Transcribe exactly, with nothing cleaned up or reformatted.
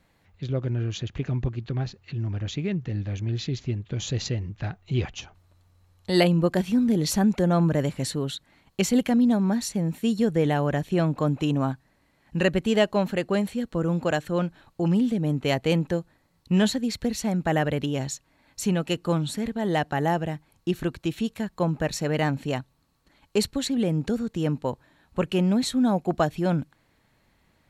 Es lo que nos explica un poquito más el número siguiente, el dos mil seiscientos sesenta y ocho. La invocación del santo nombre de Jesús es el camino más sencillo de la oración continua. Repetida con frecuencia por un corazón humildemente atento, no se dispersa en palabrerías, sino que conserva la palabra y fructifica con perseverancia. Es posible en todo tiempo, porque no es una ocupación,